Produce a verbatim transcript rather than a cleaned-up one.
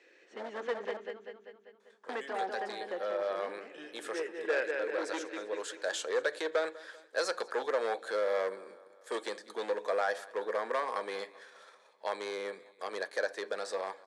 C'est mise en scène infrastruktúrás beruházások megvalósítása érdekében. Ezek a programok, főként itt gondolok a live programra, ami, ami, aminek keretében ez a